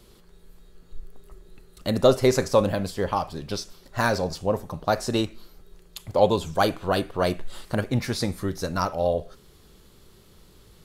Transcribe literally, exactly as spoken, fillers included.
And it does taste like Southern Hemisphere hops. It just has all this wonderful complexity with all those ripe, ripe, ripe kind of interesting fruits that not all